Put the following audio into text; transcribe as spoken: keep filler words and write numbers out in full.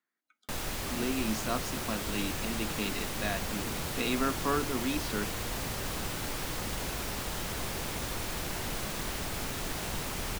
Lee subsequently indicated that he would favor further research